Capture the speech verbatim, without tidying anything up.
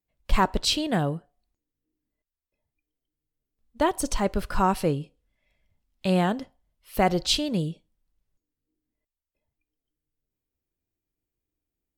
Cappuccino. That's a type of coffee. And fettuccine.